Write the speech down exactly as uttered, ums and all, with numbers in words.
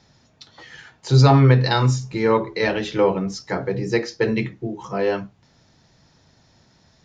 Zusammen mit Ernst Georg Erich Lorenz gab er die sechsbändige Buchreihe